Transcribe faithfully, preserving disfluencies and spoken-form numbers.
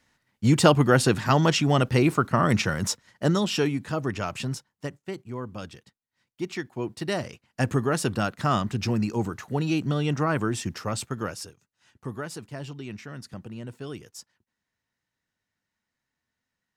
You tell Progressive how much you want to pay for car insurance, and they'll show you coverage options that fit your budget. Get your quote today at Progressive dot com to join the over twenty-eight million drivers who trust Progressive. Progressive Casualty Insurance Company and Affiliates.